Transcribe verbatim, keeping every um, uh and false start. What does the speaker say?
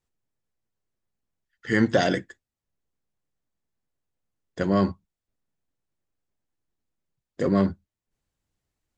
فهمت عليك. تمام. تمام.